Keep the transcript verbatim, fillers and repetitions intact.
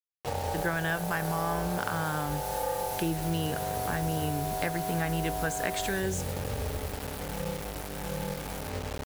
Growing up, my mom um, gave me, I mean, everything I needed plus extras.